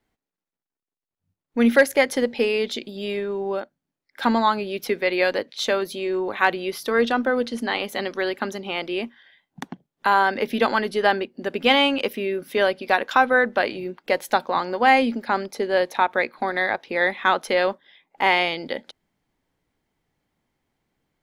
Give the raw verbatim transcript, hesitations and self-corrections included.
When you first get to the page, you come along a YouTube video that shows you how to use StoryJumper, which is nice, and it really comes in handy. Um, if you don't want to do that in the beginning, if you feel like you got it covered but you get stuck along the way, you can come to the top right corner up here, How To, and